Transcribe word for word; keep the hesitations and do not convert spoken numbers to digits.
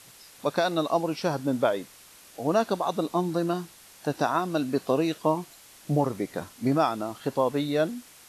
وكأن الأمر يشاهد من بعيد. وهناك بعض الأنظمة تتعامل بطريقة مربكة، بمعنى خطابيا